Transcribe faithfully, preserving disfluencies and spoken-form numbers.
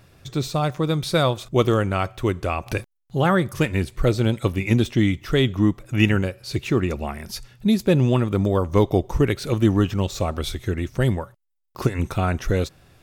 decide for themselves whether or not to adopt it. Larry Clinton is president of the industry trade group, the Internet Security Alliance, and he's been one of the more vocal critics of the original cybersecurity framework. Clinton contrasts